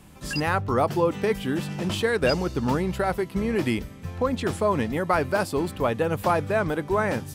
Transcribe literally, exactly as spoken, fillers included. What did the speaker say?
Snap or upload pictures and share them with the marine traffic community. Point your phone at nearby vessels to identify them at a glance.